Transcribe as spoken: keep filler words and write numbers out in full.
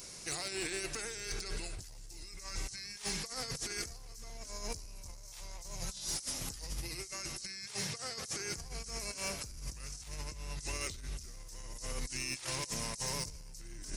ਹਾਏ ਵੇ ਜਦੋਂ ਖਬਰਾਂ ਚ ਆਉਂਦਾ ਤੇਰਾ ਨਾਂ, ਖਬਰਾਂ ਚ ਆਉਂਦਾ ਤੇਰਾ ਨਾਂ, ਮੈਂ ਤਾਂ ਮਰ ਜਾਨੀ ਆ ਵੇ।